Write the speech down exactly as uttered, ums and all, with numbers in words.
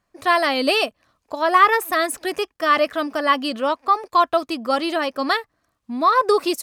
मन्त्रालयले कला र सांस्कृतिक कार्यक्रमका लागि रकम कटौती गरिरहेकोमा म दुखी छु।